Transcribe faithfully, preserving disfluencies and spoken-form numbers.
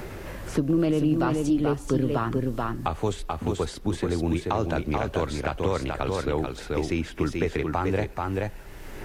Sub numele lui Vasile Pârvan. A fost, a fost după spusele unui alt admirator statornic al său, eseistul Petre Pandrea,